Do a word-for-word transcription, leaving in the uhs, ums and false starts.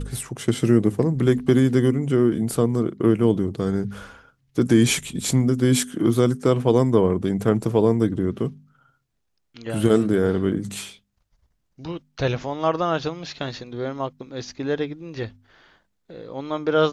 Herkes çok şaşırıyordu falan. BlackBerry'yi de görünce insanlar öyle oluyordu hani. De değişik içinde değişik özellikler falan da vardı. İnternete falan da giriyordu. Yani Güzeldi yani böyle ilk. bu telefonlardan açılmışken şimdi benim aklım eskilere gidince e, ondan biraz